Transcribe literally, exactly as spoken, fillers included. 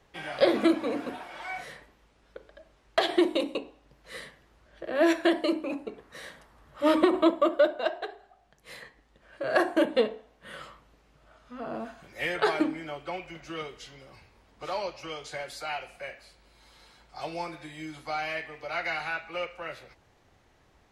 Everybody, you know, don't do drugs, you know. But all drugs have side effects. I wanted to use Viagra, but I got high blood pressure.